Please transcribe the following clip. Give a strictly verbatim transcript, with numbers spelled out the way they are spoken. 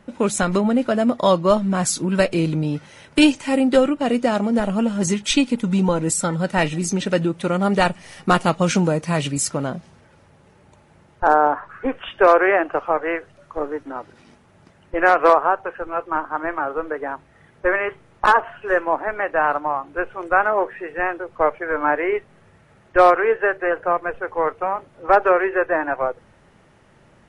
پرسم به عنوان یک آدم آگاه، مسئول و علمی، بهترین دارو برای درمان در حال حاضر چیه که تو بیمارستان ها تجویز میشه و دکتران هم در مطب هاشون باید تجویز کنن؟ هیچ داروی انتخابی کووید نبود. اینا راحت به خدمت من همه مردم بگم. ببینید اصل مهم درمان رسوندن اکسیژن کافی به مریض، داروی ضد التهاب مثل کورتون و داروی ضد انعقاد.